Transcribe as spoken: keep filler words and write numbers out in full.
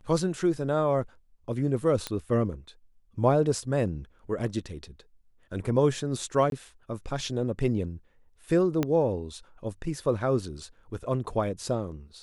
'Twas in truth an hour of universal ferment. Mildest men were agitated, and commotion, strife of passion and opinion filled the walls of peaceful houses with unquiet sounds.